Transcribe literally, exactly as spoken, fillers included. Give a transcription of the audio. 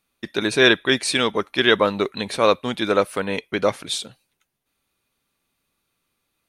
Digitaliseerib kõik sinu poolt kirjapandu ning saadab nutitelefoni või tahvlisse.